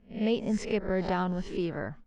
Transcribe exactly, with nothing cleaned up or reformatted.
Mate and skipper down with fever.